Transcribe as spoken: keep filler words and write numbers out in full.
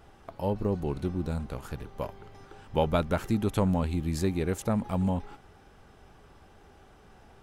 و آب را برده بودند داخل باغ. با بدبختی دوتا ماهی ریزه گرفتم، اما